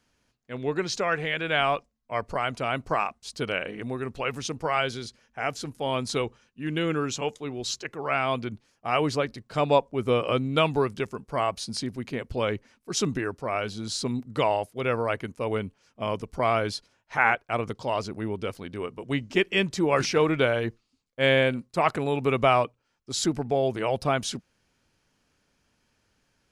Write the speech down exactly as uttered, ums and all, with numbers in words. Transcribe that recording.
And we're going to start handing out our primetime props today. And we're going to play for some prizes, have some fun. So you Nooners hopefully will stick around. And I always like to come up with a, a number of different props and see if we can't play for some beer prizes, some golf, whatever I can throw in uh, the prize hat out of the closet. We will definitely do it. But we get into our show today and talking a little bit about the Super Bowl, the all-time Super